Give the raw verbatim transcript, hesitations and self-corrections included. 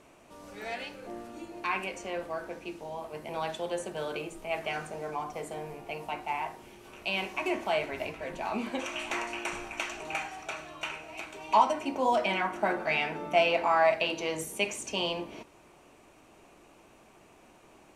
You ready? I get to work with people with intellectual disabilities. They have Down syndrome, autism, and things like that. And I get to play every day for a job. All the people in our program, they are ages sixteen